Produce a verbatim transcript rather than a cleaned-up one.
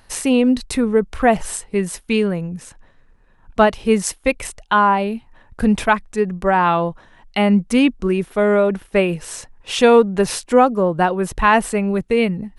seemed to repress his feelings, but his fixed eye, contracted brow, and deeply furrowed face showed the struggle that was passing within.